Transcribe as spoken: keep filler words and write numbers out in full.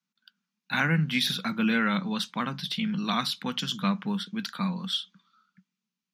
Aaron Jesus Aguilera was part of the team Las Pochos Guapos with Chaos.